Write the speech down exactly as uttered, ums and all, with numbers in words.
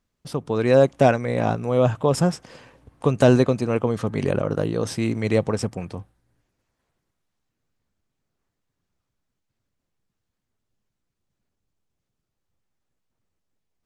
o podría adaptarme a nuevas cosas con tal de continuar con mi familia, la verdad, yo sí me iría por ese punto.